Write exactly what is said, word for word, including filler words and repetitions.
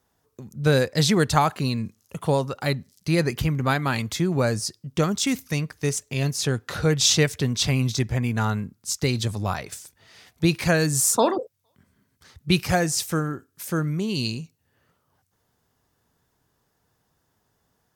the as you were talking, Cole, the idea that came to my mind too was, don't you think this answer could shift and change depending on stage of life? Because totally. Because for for me,